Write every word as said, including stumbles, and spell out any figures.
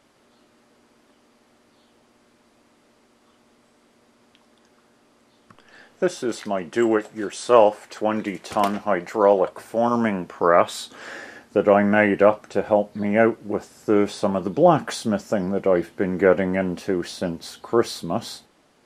This is my do-it-yourself twenty ton hydraulic forming press that I made up to help me out with uh, some of the blacksmithing that I've been getting into since Christmas.